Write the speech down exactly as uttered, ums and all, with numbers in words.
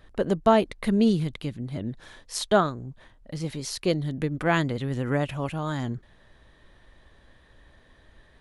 but the bite Camille had given him stung as if his skin had been branded with a red-hot iron.